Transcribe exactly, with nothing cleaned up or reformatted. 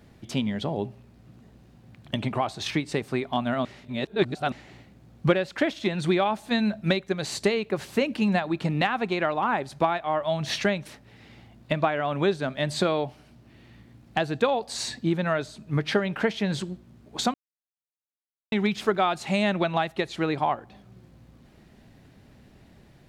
eighteen years old and can cross the street safely on their own. But as Christians, we often make the mistake of thinking that we can navigate our lives by our own strength and by our own wisdom. And so, as adults, even or as maturing Christians, sometimes we reach for God's hand when life gets really hard.